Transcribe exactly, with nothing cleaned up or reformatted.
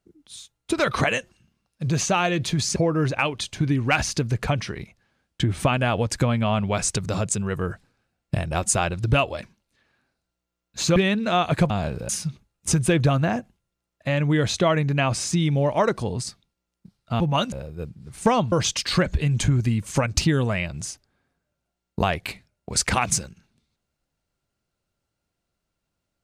to their credit, decided to send reporters out to the rest of the country to find out what's going on west of the Hudson River and outside of the Beltway. So it's been uh, a couple of this since they've done that, and we are starting to now see more articles uh, month, uh, the from first trip into the frontier lands like Wisconsin.